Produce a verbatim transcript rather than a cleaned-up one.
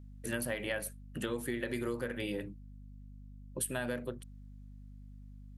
business ideas जो field अभी grow कर रही है उसमें अगर कुछ